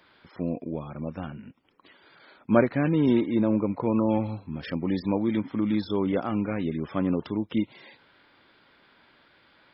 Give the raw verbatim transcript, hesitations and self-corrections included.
wa Ramadhan. Marekani inaunga mkono mashambulizi mawili mfululizo ya anga yaliyofanywa na Uturuki